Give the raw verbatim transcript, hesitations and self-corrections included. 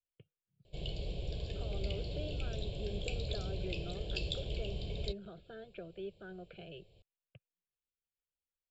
何老師問現正在元朗恒谷嘅轉學生早啲返屋企